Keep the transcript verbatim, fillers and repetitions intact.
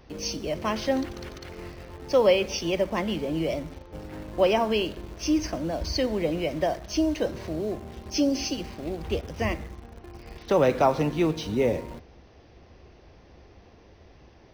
企业发声。作为企业的管理人员，我要为基层的税务人员的精准服务、精细服务点个赞。作为高新技术企业